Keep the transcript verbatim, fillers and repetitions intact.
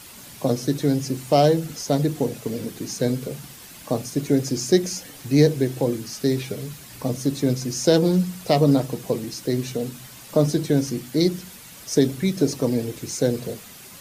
Constituency five, Sandy Point Community Center. Constituency six, Diet Bay Police Station. Constituency seven, Tabernacle Police Station. Constituency eight, Saint Peter's Community Center.